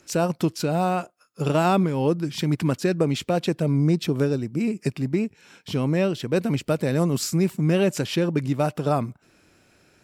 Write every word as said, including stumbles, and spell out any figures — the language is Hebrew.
יצר תוצאה רעה מאוד, שמתמצאת במשפט שתמיד שובר ליבי, את ליבי, שאומר שבית המשפט העליון הוא סניף מרץ אשר בגבעת רם.